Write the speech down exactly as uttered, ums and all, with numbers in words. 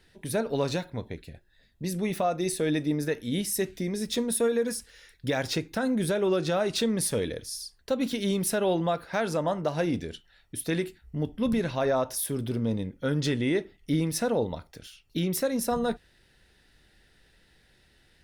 Güzel olacak mı peki? Biz bu ifadeyi söylediğimizde iyi hissettiğimiz için mi söyleriz? Gerçekten güzel olacağı için mi söyleriz? Tabii ki iyimser olmak her zaman daha iyidir. Üstelik mutlu bir hayatı sürdürmenin önceliği iyimser olmaktır. İyimser insanlar